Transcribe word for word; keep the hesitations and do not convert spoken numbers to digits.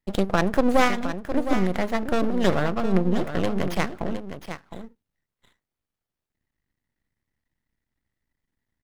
cái quán cơm rang, quán lúc mà người ta rang cơm lửa nó bằng bùng nước lên cả chảo, lên cả chảo.